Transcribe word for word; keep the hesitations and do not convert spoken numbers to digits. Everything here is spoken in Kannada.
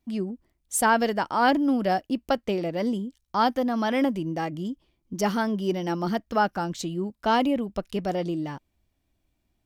ಆದಾಗ್ಯೂ, ಸಾವಿರದ ಆರುನೂರ ಇಪ್ಪತ್ತೇಳರಲ್ಲಿ ಆತನ ಮರಣದಿಂದಾಗಿ ಜಹಾಂಗೀರನ ಮಹತ್ವಾಕಾಂಕ್ಷೆಯು ಕಾರ್ಯರೂಪಕ್ಕೆ ಬರಲಿಲ್ಲ.